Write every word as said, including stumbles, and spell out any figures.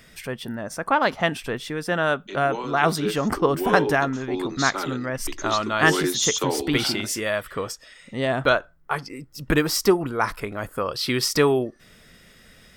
Henstridge in this. I quite like Henstridge. She was in a uh, lousy Jean-Claude Van Damme movie called Maximum Risk. Oh, nice. And she's the chick from Species. Species. Yeah, of course. Yeah. But I, but it was still lacking, I thought. She was still...